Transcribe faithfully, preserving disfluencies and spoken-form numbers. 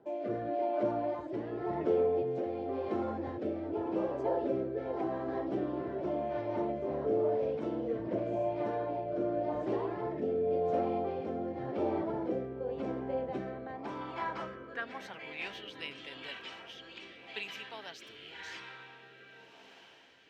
Estamos orgullosos de entendernos. Principado de Asturias.